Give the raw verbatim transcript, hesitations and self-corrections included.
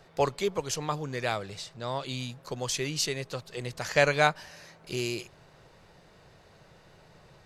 ¿Por qué? Porque son más vulnerables, ¿no? Y como se dice en, estos, en esta jerga, eh,